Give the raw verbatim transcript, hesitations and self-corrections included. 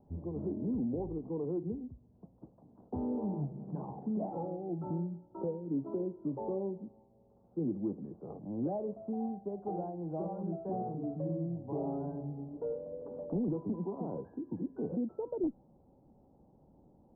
It's going to hurt you more than it's going to hurt me. No, Dad. All beef, patty, special sauce. Sing it with me, son. And lettuce, cheese, pickles, onions on the seventy bun. Oh, we got some fries, too. Did somebody